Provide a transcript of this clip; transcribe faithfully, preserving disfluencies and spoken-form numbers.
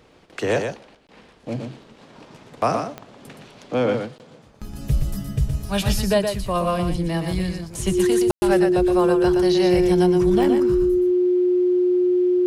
Pierre? Mmh. Ah? Ouais, ouais, ouais. Moi, je me suis battue pour avoir une vie merveilleuse. C'est triste parfois de ne pas pouvoir le partager avec un homme qu'on aime.